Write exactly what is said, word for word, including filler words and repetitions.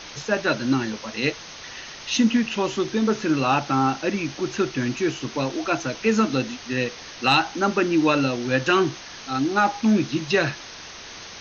사자的那有话的新推措施并不是拉当而里故测短句是过我刚才介绍的拉那么你话了违章啊我东一家